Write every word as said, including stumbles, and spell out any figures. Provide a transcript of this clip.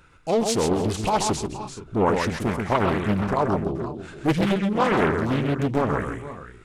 Also, it is possible, though I should think highly improbable, that he admired Lena Dubarry.